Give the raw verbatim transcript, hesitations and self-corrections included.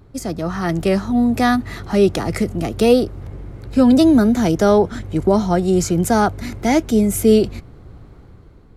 其實有限嘅空間可以解決危機。佢用英文提到，如果可以選擇，第一件事